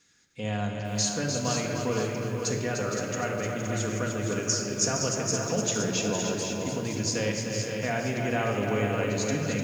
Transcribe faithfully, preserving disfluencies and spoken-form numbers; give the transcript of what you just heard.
and spend the money to put it together and try to make it user-friendly, but it's, it sounds like it's a culture issue almost. People need to say, hey, I need to get out of the way that I just do things.